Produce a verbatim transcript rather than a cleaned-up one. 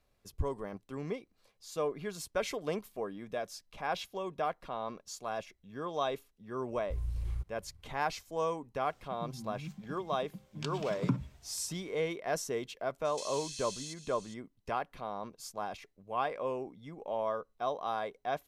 this program through me. So here's a special link for you. That's cashflow.com slash your life your way. That's cashflow.com slash your life your way. C A S H F L O W W dot com slash Y O U R L I F